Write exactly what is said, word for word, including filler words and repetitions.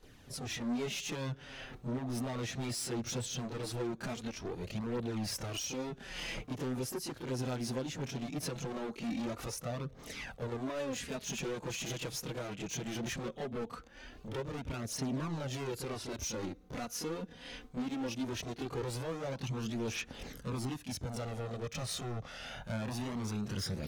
W naszym mieście mógł znaleźć miejsce i przestrzeń do rozwoju każdy człowiek, i młody, i starszy. I te inwestycje, które zrealizowaliśmy, czyli i Centrum Nauki, i Aquastar, one mają świadczyć o jakości życia w Stargardzie, czyli żebyśmy obok dobrej pracy i mam nadzieję coraz lepszej pracy mieli możliwość nie tylko rozwoju, ale też możliwość rozrywki, spędzania wolnego czasu, rozwijania zainteresowań.